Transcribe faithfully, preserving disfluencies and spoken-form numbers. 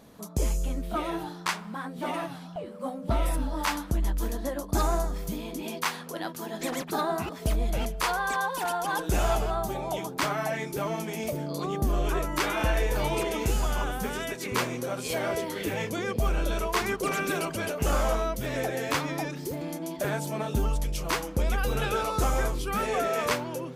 Back and forth, yeah. Oh my lord, yeah. You gon' want yeah. some more when I put a little oomph in it. When I put a little oomph in it. Oh, I love it when you grind on me, when you put it right on me. All the faces that you make, all the sounds you create. When you put a little, when you put a little bit of oomph in it. That's when I lose control. When you put a little oomph in it.